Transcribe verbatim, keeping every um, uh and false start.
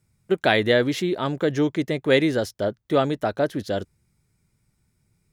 कायद्याविशीं आमकां ज्यो कितें क्वेरीज आसतात त्यो आमी ताकाच विचारतात.